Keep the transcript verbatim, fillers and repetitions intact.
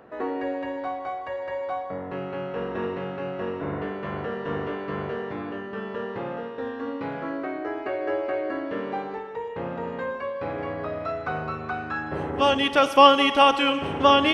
Vanitas vanitatum, vanitas